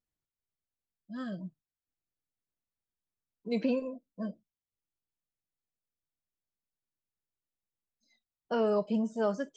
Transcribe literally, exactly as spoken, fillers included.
嗯，你平嗯呃，我平时我是